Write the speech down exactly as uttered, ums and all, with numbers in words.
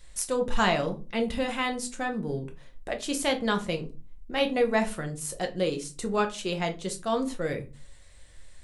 still pale, and her hands trembled, but she said nothing, made no reference, at least, to what she had just gone through.